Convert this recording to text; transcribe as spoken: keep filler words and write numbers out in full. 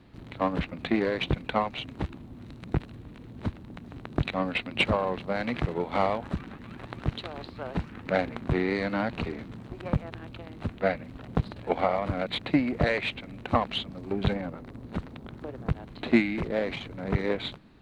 Congressman T. Ashton Thompson, Congressman Charles Vanik of Ohio. Charles uh, Vanik, V A N I K. V A N I K. Vanik, Ohio. Now it's T. Ashton Thompson of Louisiana. Wait a minute. T. Ashton, A S